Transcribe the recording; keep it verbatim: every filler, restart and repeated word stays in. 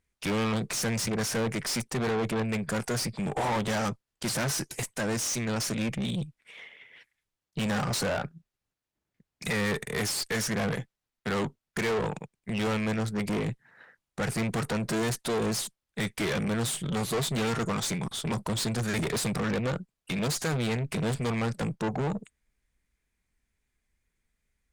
que uno quizás ni siquiera sabe que existe, pero ve que venden cartas y como, oh, ya, quizás esta vez sí me va a salir y, y nada, o sea, eh, es, es grave. Pero creo yo al menos de que parte importante de esto es eh, que al menos los dos ya lo reconocimos, somos conscientes de que es un problema, que no está bien, que no es normal tampoco.